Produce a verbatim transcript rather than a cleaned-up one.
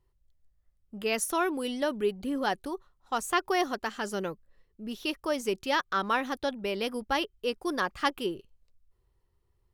গেছৰ মূল্য বৃদ্ধি হোৱাটো সঁচাকৈয়ে হতাশাজনক, বিশেষকৈ যেতিয়া আমাৰ হাতত বেলেগ উপায় একো নাথাকেই।